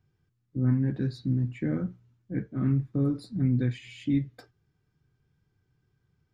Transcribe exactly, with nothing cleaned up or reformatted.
When it is mature, it unfurls in the sheath.